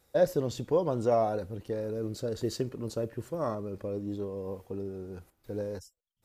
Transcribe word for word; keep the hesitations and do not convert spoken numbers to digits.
Eh, se non si può mangiare perché non c'hai, sei sempre, non c'hai più fame, il paradiso quello celeste.